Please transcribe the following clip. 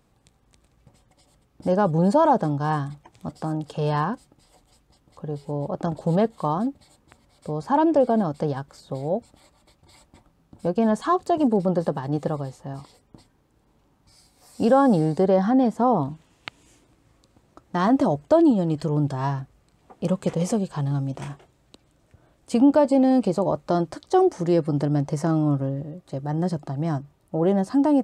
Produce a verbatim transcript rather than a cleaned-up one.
내가 문서라든가 어떤 계약, 그리고 어떤 구매권, 또 사람들 간의 어떤 약속, 여기에는 사업적인 부분들도 많이 들어가 있어요. 이런 일들에 한해서 나한테 없던 인연이 들어온다, 이렇게도 해석이 가능합니다. 지금까지는 계속 어떤 특정 부류의 분들만 대상을 이제 만나셨다면 올해는 상당히